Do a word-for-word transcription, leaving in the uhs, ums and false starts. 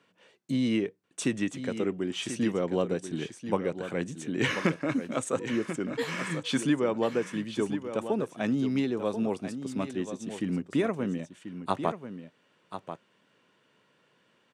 И те дети, и которые были счастливые дети, обладатели были богатых родителей, а соответственно, счастливые обладатели видеомагнитофонов, они имели возможность посмотреть эти фильмы первыми, а потом